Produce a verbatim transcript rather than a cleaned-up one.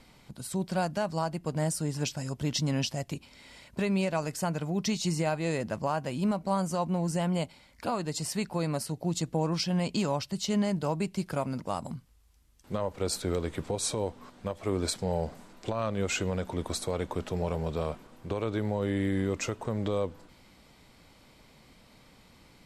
Sutra da vladi podnesu izveštaj o pričinjenoj šteti. Premijer Aleksandar Vučić izjavio je da vlada ima plan za obnovu zemlje, kao i da će svi kojima su kuće porušene i oštećene dobiti krov nad glavom. Nama predstoji veliki posao. Napravili smo plan, još ima nekoliko stvari koje tu moramo da doradimo i očekujem da